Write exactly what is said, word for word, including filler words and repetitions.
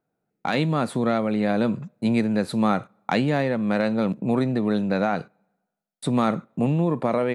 ஐமா சூறாவளியாலும் இங்கிருந்த சுமார் ஐயாயிரம் மரங்கள் முறிந்து விழுந்ததால் சுமார் முன்னூறு பறவை